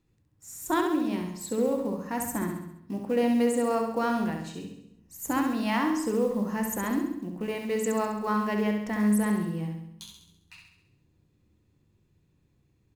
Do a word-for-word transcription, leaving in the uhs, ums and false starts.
Samia Suluhu Hassan mukulembeze wa ggwanga ki? Samia Suluhu Hassan mukulembeze wa ggwanga lya Tanzania.